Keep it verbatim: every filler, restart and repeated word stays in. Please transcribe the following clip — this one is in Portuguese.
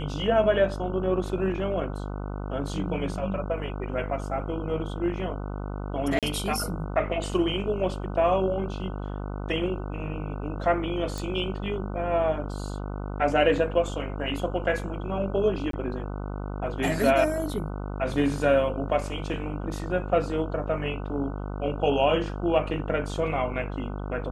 pedir a avaliação do neurocirurgião antes, antes de começar o tratamento. Ele vai passar pelo neurocirurgião. Então a gente está tá construindo um hospital onde tem um, um, um caminho assim entre as, as áreas de atuações, né? Isso acontece muito na oncologia, por exemplo. Às vezes, é verdade. A, às vezes a, o paciente ele não precisa fazer o tratamento oncológico, aquele tradicional, né? Que vai